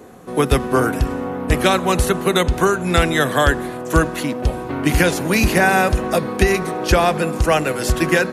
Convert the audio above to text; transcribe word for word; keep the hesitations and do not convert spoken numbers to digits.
with a burden. And God wants to put a burden on your heart for people, because we have a big job in front of us to get